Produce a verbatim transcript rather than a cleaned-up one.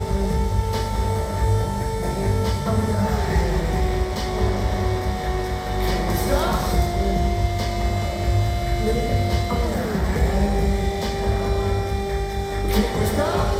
Stop!